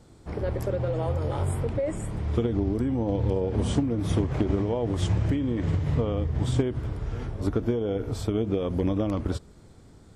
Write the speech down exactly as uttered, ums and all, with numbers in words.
Kdaj bi torej deloval na lastno pest? Torej govorimo o osumljencu, ki je deloval v skupini uh, oseb, za katere seveda bo nadaljna preiskava.